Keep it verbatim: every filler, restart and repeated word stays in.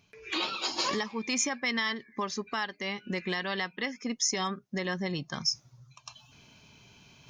La justicia penal, por su parte, declaró la prescripción de los delitos.